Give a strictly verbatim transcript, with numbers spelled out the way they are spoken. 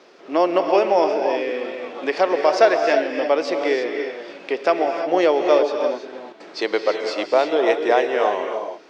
No, no podemos eh, dejarlo pasar este año, me parece que, que estamos muy abocados a ese tema. Siempre participando y este año